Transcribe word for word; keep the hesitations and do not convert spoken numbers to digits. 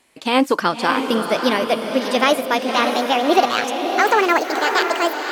Cancel culture, things that, you know, that Ricky Gervais has spoken about and been very livid about. I also want to know what you think about that, because